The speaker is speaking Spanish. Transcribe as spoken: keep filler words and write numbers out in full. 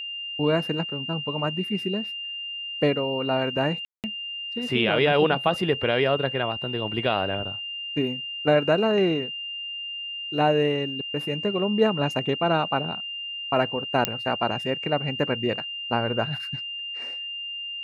Pude hacer las preguntas un poco más difíciles, pero la verdad es que sí, sí, Sí, la verdad había estuvo algunas mejor. fáciles, pero había otras que eran bastante complicadas, la verdad. Sí, la verdad la de la del presidente de Colombia me la saqué para, para, para cortar, o sea, para hacer que la gente perdiera, la verdad.